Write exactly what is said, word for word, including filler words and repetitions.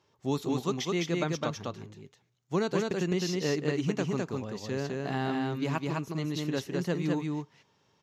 wo es um Rückschläge beim Stottern geht. Wundert euch bitte nicht äh, über die Hintergrundgeräusche. Ähm, wir hatten uns nämlich für das Interview